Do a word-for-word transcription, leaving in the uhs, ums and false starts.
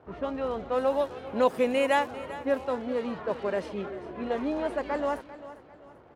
Son de odontólogo nos genera ciertos mieditos por allí. Y los niños acá lo hacen.